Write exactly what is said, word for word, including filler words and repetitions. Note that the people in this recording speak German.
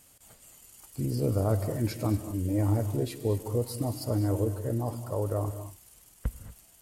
Diese Werke entstanden mehrheitlich wohl kurz nach seiner Rückkehr nach Gouda.